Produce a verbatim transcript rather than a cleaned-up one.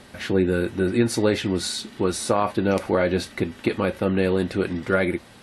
Actually, the, the insulation was, was soft enough where I just could get my thumbnail into it and drag it